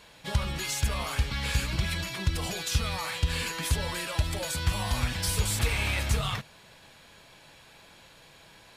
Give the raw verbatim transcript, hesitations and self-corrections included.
One restart, we can reboot the whole chart before it all falls apart. So stand up.